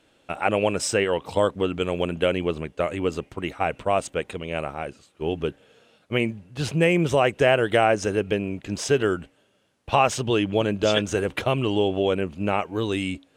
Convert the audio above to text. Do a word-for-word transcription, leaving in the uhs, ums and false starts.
I don't want to say Earl Clark would have been a one and done. He was McDonald. He was a pretty high prospect coming out of high school, but I mean, just names like that are guys that have been considered possibly one and dones that have come to Louisville and have not really